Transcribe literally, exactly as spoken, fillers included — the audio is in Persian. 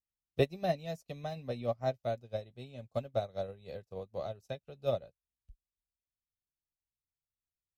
بدین معنی است که من و یا هر فرد غریبه‌ای امکان برقراری ارتباط با عروسک را دارد.